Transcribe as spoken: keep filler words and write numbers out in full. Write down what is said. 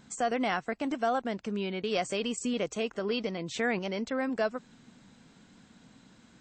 Southern African Development Community S A D C to take the lead in ensuring an interim government